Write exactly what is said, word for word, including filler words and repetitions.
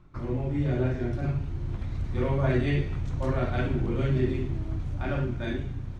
Oromoo biyya alaa jiran kana yeroo baay'ee qorra aduu odoo hin jedhin ala bultanii